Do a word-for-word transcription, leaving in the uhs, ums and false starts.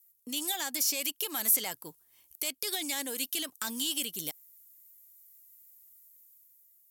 നിങ്ങൾ അത് ശരിക്കും മനസ്സിലാക്കൂ. തെറ്റുകൾ ഞാൻ ഒരിക്കലും അംഗീകരിക്കില്ല.